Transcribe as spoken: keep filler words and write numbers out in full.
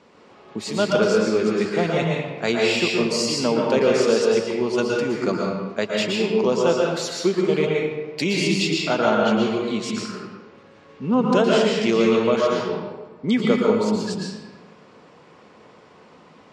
У сенатора сбилось дыхание, а еще он сильно ударился о стекло затылком, отчего в глазах вспыхнули тысячи оранжевых искр. Но дальше дело не пошло. Ни в каком смысле.